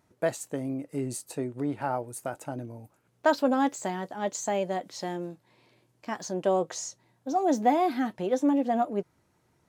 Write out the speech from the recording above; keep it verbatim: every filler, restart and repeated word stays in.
best thing is to rehouse that animal. That's what I'd say. I'd, I'd say that um, cats and dogs, as long as they're happy, it doesn't matter if they're not with